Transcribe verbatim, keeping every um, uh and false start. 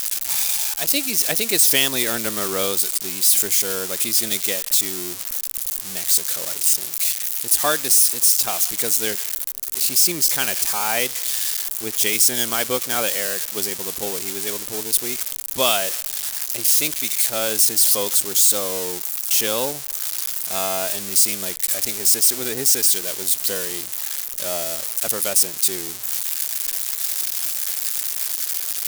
I think he's. I think his family earned him a rose at least for sure. Like he's gonna get to Mexico. I think it's hard to. It's tough because they're. He seems kind of tied with Jason in my book now that Eric was able to pull what he was able to pull this week. But I think because his folks were so chill, uh, and they seemed like I think his sister was it his sister that was very uh, effervescent too.